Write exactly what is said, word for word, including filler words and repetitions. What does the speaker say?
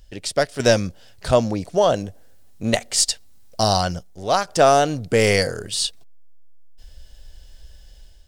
You'd expect for them come week one. Next on Locked On Bears.